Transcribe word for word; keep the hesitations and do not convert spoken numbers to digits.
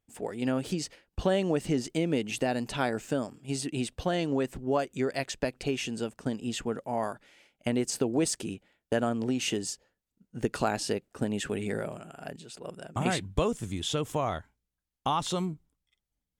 for. You know, he's playing with his image that entire film. He's he's playing with what your expectations of Clint Eastwood are, and it's the whiskey that unleashes the classic Clint Eastwood hero. I just love that. All right, both of you so far, awesome.